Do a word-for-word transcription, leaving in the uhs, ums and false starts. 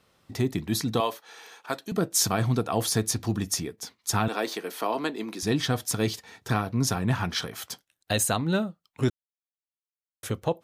in Düsseldorf hat über zweihundert Aufsätze publiziert. Zahlreiche Reformen im Gesellschaftsrecht tragen seine Handschrift. Als Sammler für Pop